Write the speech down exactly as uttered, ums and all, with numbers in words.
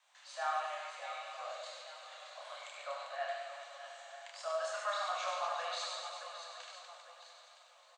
down hips, down the foot. Hopefully you can get over that. So this is the first time I show my face.